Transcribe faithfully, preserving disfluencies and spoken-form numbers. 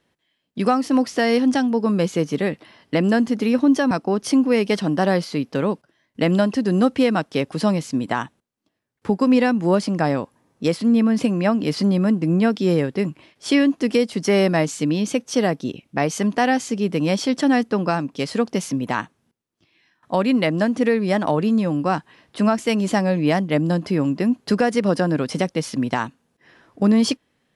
유광수 목사의 현장 복음 메시지를 렘넌트들이 혼자하고 친구에게 전달할 수 있도록 렘넌트 눈높이에 맞게 구성했습니다. 복음이란 무엇인가요? 예수님은 생명, 예수님은 능력이에요 등 쉬운 뜨개 주제의 말씀이 색칠하기, 말씀 따라쓰기 등의 실천 활동과 함께 수록됐습니다. 어린 렘넌트를 위한 어린이용과 중학생 이상을 위한 렘넌트용 등 두 가지 버전으로 제작됐습니다. 오는 십